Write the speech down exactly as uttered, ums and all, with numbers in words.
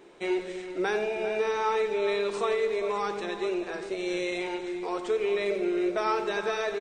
مناع للخير معتد أثيم عتل بعد ذلك